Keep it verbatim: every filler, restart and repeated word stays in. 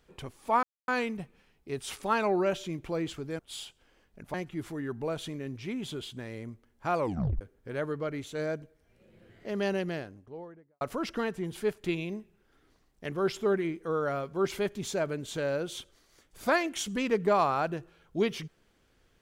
to find its final resting place within us. And thank you for your blessing in Jesus' name. Hallelujah. And everybody said, amen, amen. amen. Glory to God. First Corinthians fifteen and verse thirty or uh, verse fifty-seven says, "Thanks be to God, which